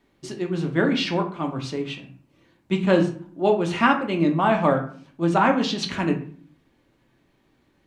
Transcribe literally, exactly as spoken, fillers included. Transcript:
It was a very short conversation, because what was happening in my heart was I was just kind of